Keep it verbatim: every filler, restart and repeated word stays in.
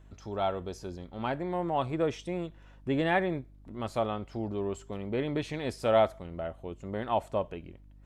توره رو بسازین. اومدین ما ماهی داشتین دیگه، نرین مثلا تور درست کنین، برین بشین استراحت کنین برای خودتون، برین آفتاب بگیرین.